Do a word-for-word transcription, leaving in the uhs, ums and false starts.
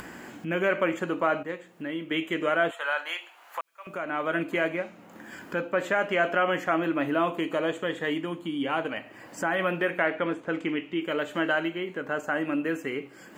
नगर परिषद उपाध्यक्ष नईम बेग के द्वारा शिलालेख फलकम का अनावरण किया गया। तत्पश्चात यात्रा में शामिल महिलाओं के कलश में शहीदों की याद में साईं मंदिर कार्यक्रम स्थल की मिट्टी कलश में डाली गई तथा साईं मंदिर से